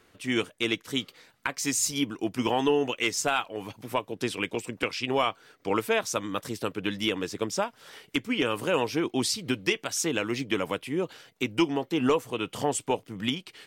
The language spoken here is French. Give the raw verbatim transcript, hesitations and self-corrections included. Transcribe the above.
électrique accessible au plus grand nombre, et ça, on va pouvoir compter sur les constructeurs chinois pour le faire. Ça m'attriste un peu de le dire, mais c'est comme ça. Et puis, il y a un vrai enjeu aussi de dépasser la logique de la voiture et d'augmenter l'offre de transport public